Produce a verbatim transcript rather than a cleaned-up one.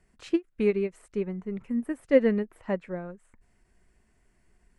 The chief beauty of Steventon consisted in its hedgerows.